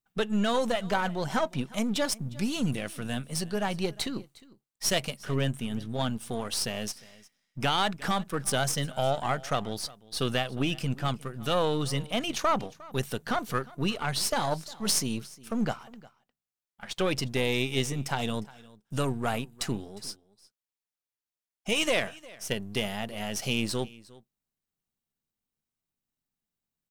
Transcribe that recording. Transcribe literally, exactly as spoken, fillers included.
But know that God will help you, and just being there for them is a good idea too. Second Corinthians one four says, God comforts us in all our troubles, so that we can comfort those in any trouble with the comfort we ourselves receive from God. Our story today is entitled, The Right Tools. Hey there, said Dad as Hazel